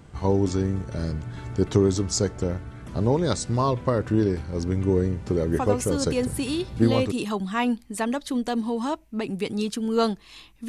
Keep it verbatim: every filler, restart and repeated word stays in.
housing and the tourism sector, and only a small part really has been going to the agricultural sector. Phó giáo sư tiến sĩ Lê Thị Hồng Hanh, giám đốc Trung tâm hô hấp Bệnh viện Nhi Trung ương